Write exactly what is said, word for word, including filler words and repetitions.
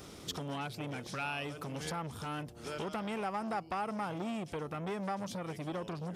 como Ashley McBryde, como Sam Hunt, o también la banda Parma Lee, pero también vamos a recibir a otros muchos